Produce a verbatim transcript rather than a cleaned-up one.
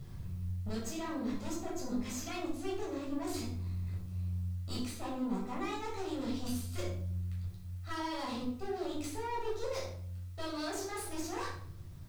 もちろん私たちも頭についてまいります。戦にまかない係は必須。腹が減っても戦はできぬと申しますでしょ。